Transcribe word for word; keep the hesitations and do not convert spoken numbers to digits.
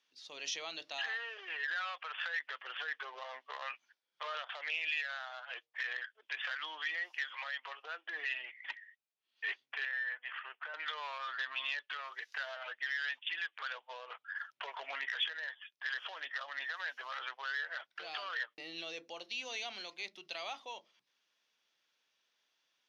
sobrellevando esta... Sí, no, perfecto, perfecto, con, con toda la familia, este, de salud bien, que es lo más importante, y este, disfrutando de mi nieto que está que vive en Chile, pero por, por comunicaciones telefónicas únicamente, bueno, no se puede viajar, pero claro. Todo bien. En lo deportivo, digamos, lo que es tu trabajo,